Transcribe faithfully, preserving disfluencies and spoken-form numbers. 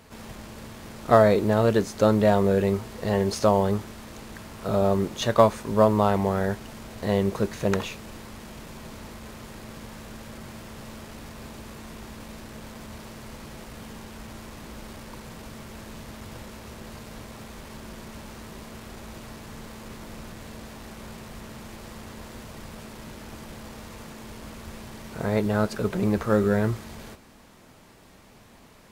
Alright, now that it's done downloading and installing, um, check off Run LimeWire and click Finish. Alright, now it's opening the program.